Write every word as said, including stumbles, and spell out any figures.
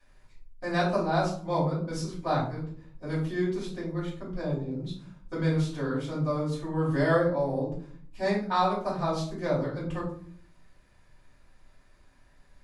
And at the last moment Missus Blackett and a few distinguished companions, the ministers and those who were very old, came out of the house together and took